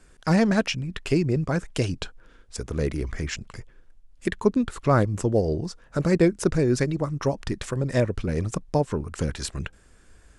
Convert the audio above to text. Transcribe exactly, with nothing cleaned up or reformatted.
"I imagine it came in by the gate," said the lady impatiently. "It couldn't have climbed the walls, and I don't suppose anyone dropped it from an aeroplane as a Bovril advertisement."